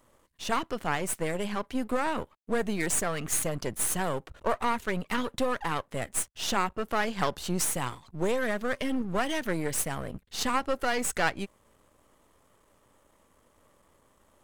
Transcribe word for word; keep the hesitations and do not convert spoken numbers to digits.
Shopify is there to help you grow. Whether you're selling scented soap or offering outdoor outfits, Shopify helps you sell. Wherever and whatever you're selling, Shopify's got you.